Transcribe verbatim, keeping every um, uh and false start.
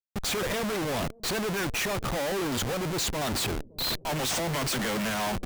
Sir everyone, Senator Chuck Hall is one of the sponsors. Almost four months ago now,